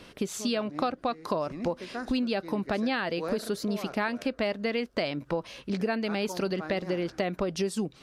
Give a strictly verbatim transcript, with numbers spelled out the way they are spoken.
che sia un corpo a corpo, quindi accompagnare, questo significa anche perdere il tempo. Il grande maestro del perdere il tempo è Gesù.